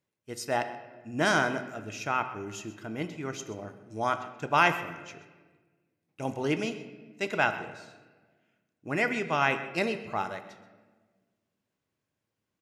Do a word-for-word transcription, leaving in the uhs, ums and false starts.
It's that none of the shoppers who come into your store want to buy furniture. Don't believe me? Think about this. Whenever you buy any product,